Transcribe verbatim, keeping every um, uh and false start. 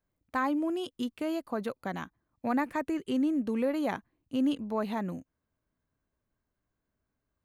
ᱛᱟᱭᱢᱩᱱᱤ ᱤᱠᱟᱹᱭ ᱮ ᱠᱷᱚᱡᱚᱜ ᱠᱟᱱᱟ, ᱚᱱᱟ ᱠᱷᱟᱹᱛᱤᱨ ᱤᱧᱤᱧ ᱫᱩᱞᱟᱹᱲᱮᱭᱟ ᱤᱧᱤᱡ ᱵᱚᱭᱦᱟ ᱱᱩ᱾